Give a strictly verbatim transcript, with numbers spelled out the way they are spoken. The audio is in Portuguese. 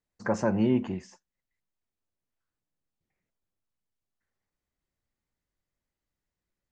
caça-níqueis.